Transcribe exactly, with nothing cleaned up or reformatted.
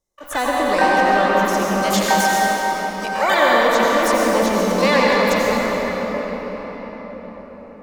Outside of the range are non-existing conditions. The order in which you place your conditions is very important.